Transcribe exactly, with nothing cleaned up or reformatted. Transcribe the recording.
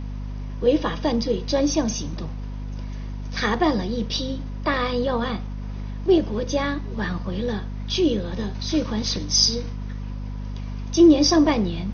违法犯罪专项行动，查办了一批大案要案，为国家挽回了巨额的税款损失。今年上半年，